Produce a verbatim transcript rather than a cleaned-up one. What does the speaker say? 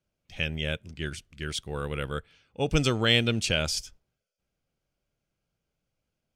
ten yet, gear, gear score or whatever, opens a random chest.